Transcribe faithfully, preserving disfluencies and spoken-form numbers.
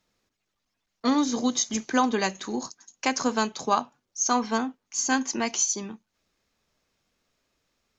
onze route du Plan de la Tour, quatre-vingt-trois, cent vingt, Sainte-Maxime